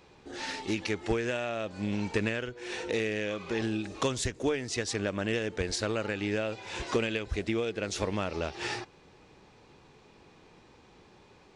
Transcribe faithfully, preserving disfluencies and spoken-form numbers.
y que pueda tener eh, el, consecuencias en la manera de pensar la realidad con el objetivo de transformarla.